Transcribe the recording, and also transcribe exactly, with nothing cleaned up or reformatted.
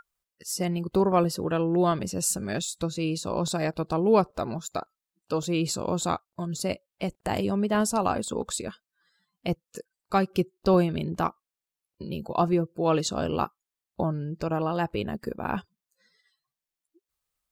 sen niin kuin turvallisuuden luomisessa myös tosi iso osa ja tota luottamusta tosi iso osa on se, että ei ole mitään salaisuuksia. Että kaikki toiminta niin kuin aviopuolisoilla on todella läpinäkyvää.